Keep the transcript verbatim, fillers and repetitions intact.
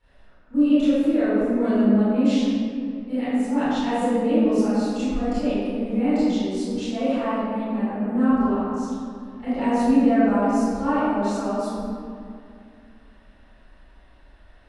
We interfere with more than one nation, inasmuch as it enables us to partake in advantages which they had in a manner monopolized, and as we thereby supply ourselves with